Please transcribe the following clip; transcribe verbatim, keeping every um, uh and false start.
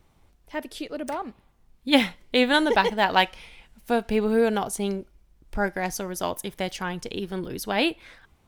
have a cute little bum. Yeah, even on the back of that, like for people who are not seeing progress or results if they're trying to even lose weight,